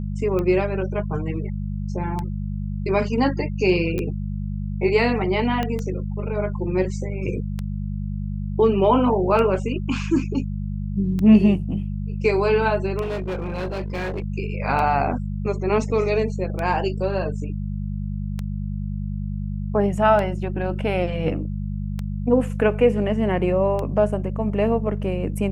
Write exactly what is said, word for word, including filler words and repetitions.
si volviera a haber otra pandemia. O sea, imagínate que el día de mañana a alguien se le ocurre ahora comerse un mono o algo así y, y que vuelva a ser una enfermedad acá de que ah, nos tenemos que volver a encerrar y cosas así. Pues sabes, yo creo que, uf, creo que es un escenario bastante complejo porque siento